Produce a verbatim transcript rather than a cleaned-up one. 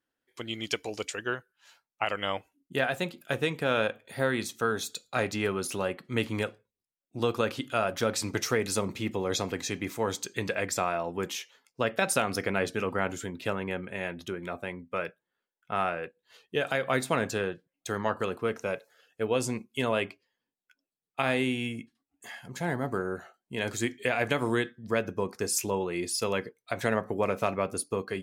when you need to pull the trigger. I don't know. Yeah, I think I think uh, Harry's first idea was like making it look like he, uh, Jugson betrayed his own people or something, so he'd be forced into exile, which, like, that sounds like a nice middle ground between killing him and doing nothing. But, uh, yeah, I, I just wanted to to remark really quick that it wasn't, you know, like, I, I'm trying to remember, you know, because I've never re- read the book this slowly. So, like, I'm trying to remember what I thought about this book a,